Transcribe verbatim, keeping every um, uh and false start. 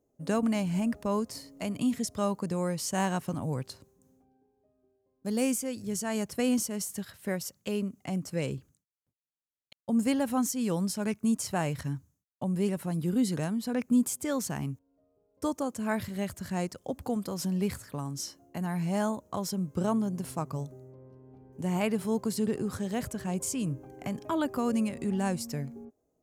dominee Henk Poot en ingesproken door Sarah van Oort. We lezen Jesaja tweeënzestig, vers één en twee. Omwille van Sion zal ik niet zwijgen, omwille van Jeruzalem zal ik niet stil zijn, totdat haar gerechtigheid opkomt als een lichtglans en haar heil als een brandende fakkel. De heidevolken zullen uw gerechtigheid zien en alle koningen uw luister.